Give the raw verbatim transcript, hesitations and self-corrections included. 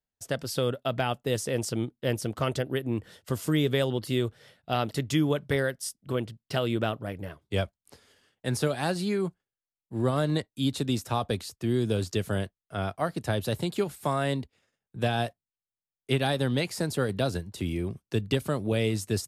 episode about this and some and some content written for free available to you um, to do what Barrett's going to tell you about right now. Yep. And so as you run each of these topics through those different uh, archetypes, I think you'll find that it either makes sense or it doesn't to you, the different ways this